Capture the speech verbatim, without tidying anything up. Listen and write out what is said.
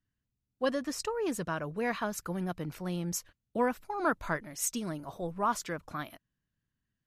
Whether the story is about a warehouse going up in flames or a former partner stealing a whole roster of clients,